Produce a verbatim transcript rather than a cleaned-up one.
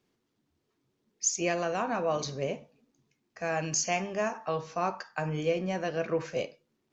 Si a la dona vols bé, que encenga el foc amb llenya de garrofer.